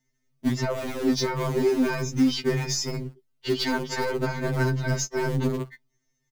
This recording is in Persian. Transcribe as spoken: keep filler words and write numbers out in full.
میتوانیم به جوامع نزدیک برسیم که کمتر بهره‌مند هستند و